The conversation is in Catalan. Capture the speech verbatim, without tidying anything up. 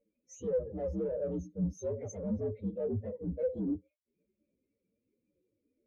mesura o disfunció que segons el criteri facultatiu.